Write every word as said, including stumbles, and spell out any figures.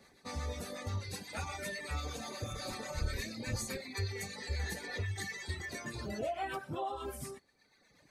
Airports